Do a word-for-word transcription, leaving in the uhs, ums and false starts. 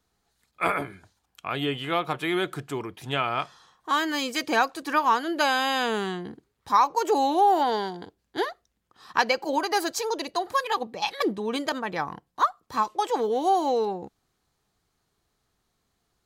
아, 얘기가 갑자기 왜 그쪽으로 튀냐? 아, 나 이제 대학도 들어가는데 바꿔줘. 응? 아, 내 거 오래돼서 친구들이 똥폰이라고 맨날 노린단 말이야. 어? 바꿔줘.